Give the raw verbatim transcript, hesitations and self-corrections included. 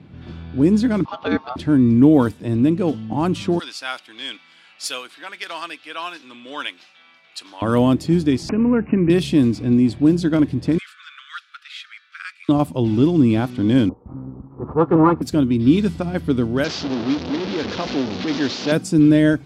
Winds are going to turn north and then go onshore this afternoon. So if you're going to get on it, get on it in the morning. Tomorrow on Tuesday, similar conditions, and these winds are going to continue from the north, but they should be backing off a little in the afternoon. It's looking like it's going to be knee to thigh for the rest of the week. Maybe a couple of bigger sets in there.